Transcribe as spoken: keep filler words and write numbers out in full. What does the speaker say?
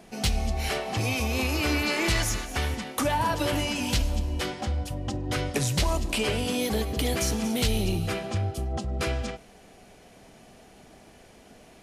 Is gravity is working against me.